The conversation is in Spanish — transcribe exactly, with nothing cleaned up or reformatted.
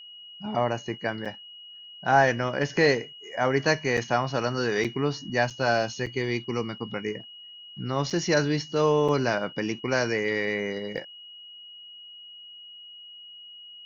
Ahora sí cambia. Ay, no, es que ahorita que estábamos hablando de vehículos, ya hasta sé qué vehículo me compraría. No sé si has visto la película de...